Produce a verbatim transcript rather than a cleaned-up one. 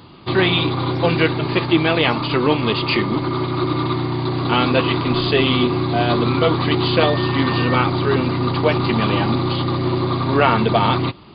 three hundred fifty milliamps to run this tube, and as you can see uh, the motor itself uses about three hundred twenty milliamps round about.